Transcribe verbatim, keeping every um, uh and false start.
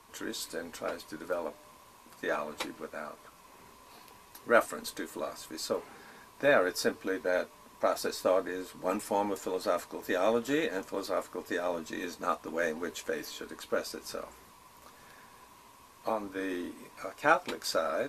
Tristan tries to develop theology without reference to philosophy. So there it's simply that process thought is one form of philosophical theology, and philosophical theology is not the way in which faith should express itself. On the uh, Catholic side,